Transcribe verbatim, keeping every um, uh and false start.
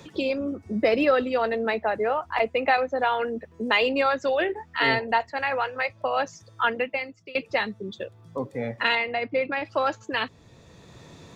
Came very early on in my career. I think I was around nine years old, and oh. that's when I won my first under ten state championship. Okay. And I played my first national